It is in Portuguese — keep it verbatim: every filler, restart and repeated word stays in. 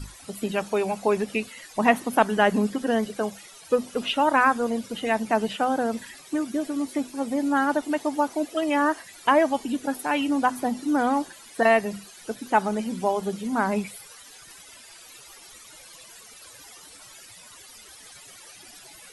Assim, já foi uma coisa que, uma responsabilidade muito grande. Então, eu, eu chorava, eu lembro que eu chegava em casa chorando. Meu Deus, eu não sei fazer nada, como é que eu vou acompanhar? Ah, eu vou pedir pra sair, não dá certo não. Sério, eu ficava nervosa demais.